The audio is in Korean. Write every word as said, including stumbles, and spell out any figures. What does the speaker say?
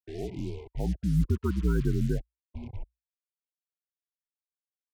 예, 다음 주 이 회까지 가야 되는데